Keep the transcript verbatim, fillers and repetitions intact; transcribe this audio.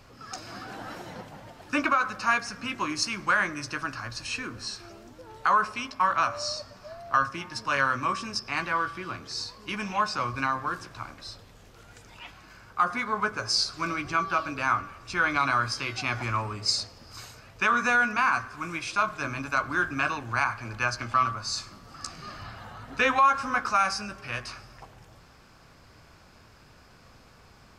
Think about the types of people you see wearing these different types of shoes. Our feet are us. Our feet display our emotions and our feelings, even more so than our words at times. Our feet were with us when we jumped up and down, cheering on our state champion Olies. They were there in math when we shoved them into that weird metal rack in the desk in front of us. They walked from a class in the pit,